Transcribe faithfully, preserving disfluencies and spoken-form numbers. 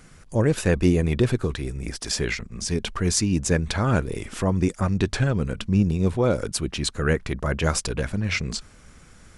or if there be any difficulty in these decisions, it proceeds entirely from the undeterminate meaning of words, which is corrected by juster definitions.